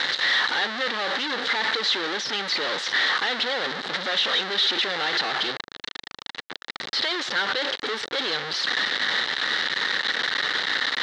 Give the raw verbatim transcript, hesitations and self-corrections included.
I'm here to help you practice your listening skills. I'm Kaylin, a professional English teacher and I talk you. Today's topic is idioms.